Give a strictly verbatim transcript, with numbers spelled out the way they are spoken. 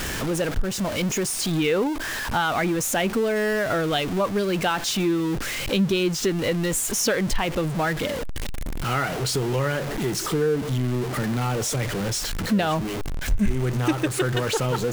Was it a personal interest to you? Uh, are you a cycler, or like what really got you engaged in, in this certain type of market? All right. So Laura, it's clear you are not a cyclist. No. We, we would not refer to ourselves as